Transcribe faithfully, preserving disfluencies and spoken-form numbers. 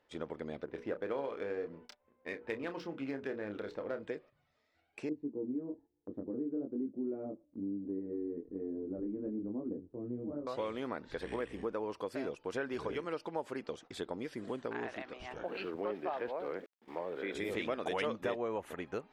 sino porque me apetecía. Pero eh, eh, teníamos un cliente en el restaurante que se comió... ¿Os acordáis de la película de eh, La leyenda del indomable? Paul Newman. Paul Newman, que se come cincuenta huevos cocidos. Pues él dijo, yo me los como fritos. Y se comió cincuenta huevos fritos. Eso es buen indigesto, ¿eh? Madre sí, sí, sí. Bueno, de hecho, ¿cincuenta huevos fritos?